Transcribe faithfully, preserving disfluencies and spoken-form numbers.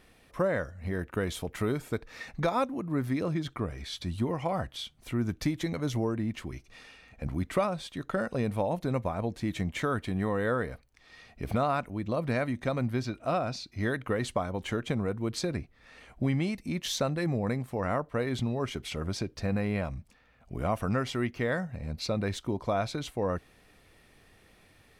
Prayer here at Graceful Truth that God would reveal His grace to your hearts through the teaching of His Word each week. And we trust you're currently involved in a Bible teaching church in your area. If not, we'd love to have you come and visit us here at Grace Bible Church in Redwood City. We meet each Sunday morning for our praise and worship service at ten a.m. We offer nursery care and Sunday school classes for our